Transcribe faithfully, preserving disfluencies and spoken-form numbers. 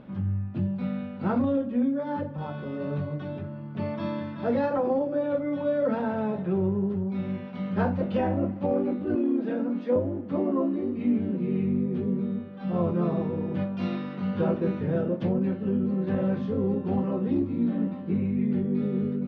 I'm a do-right papa. I got a home everywhere I go. Got the California blues, and I'm sure gonna leave you here. Oh no, got the California blues, and I'm sure gonna leave you here.